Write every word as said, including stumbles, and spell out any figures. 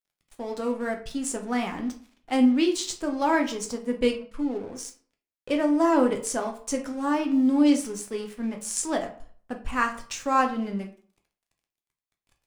pulled over a piece of land, and reached the largest of the big pools. It allowed itself to glide noiselessly from its slip, a path trodden in the